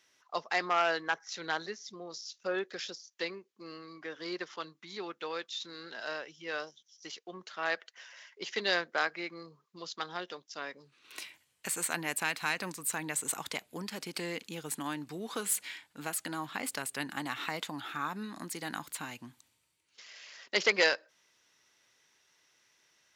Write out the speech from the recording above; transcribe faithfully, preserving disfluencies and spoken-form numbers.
auf einmal Nationalismus, völkisches Denken, Gerede von Bio-Deutschen äh, hier sich umtreibt. Ich finde, dagegen muss man Haltung zeigen. Es ist an der Zeit, Haltung zu zeigen. Das ist auch der Untertitel Ihres neuen Buches. Was genau heißt das denn? Eine Haltung haben und sie dann auch zeigen? Ich denke,